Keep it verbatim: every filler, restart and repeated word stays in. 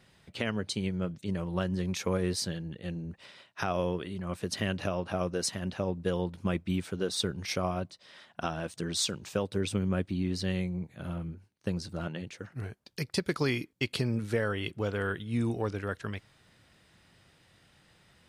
camera team of, you know, lensing choice and, and how, you know, if it's handheld, how this handheld build might be for this certain shot, uh, if there's certain filters we might be using, um, things of that nature. Right. It, typically, it can vary whether you or the director make